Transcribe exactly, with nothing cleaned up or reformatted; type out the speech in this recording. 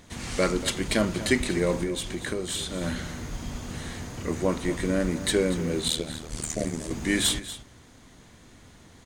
But it's become particularly obvious because uh, of what you can only term as uh, a form of abuse